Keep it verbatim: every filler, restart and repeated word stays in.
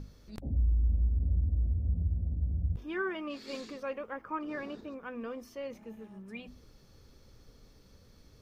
hear anything because I don't. I can't hear anything Unknown says because the wreath